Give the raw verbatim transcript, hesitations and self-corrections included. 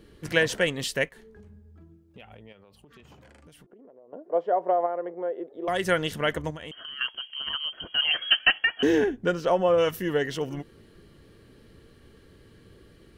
Een kleine Spain stack. Ja, ik denk dat het goed is. Dat is wel prima dan, hè? Maar als je afvraagt waarom ik mijn Elytra niet gebruik, ik heb nog maar één. Dat is allemaal uh, vuurwerkers op de...